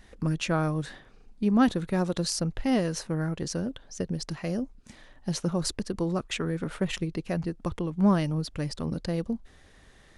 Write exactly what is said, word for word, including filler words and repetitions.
"My child, you might have gathered us some pears for our dessert," said Mister Hale, as the hospitable luxury of a freshly decanted bottle of wine was placed on the table.